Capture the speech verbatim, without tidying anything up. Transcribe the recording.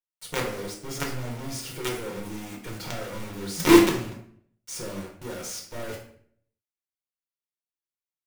spoilers, this is my least favorite of the entire universe. So, yes, by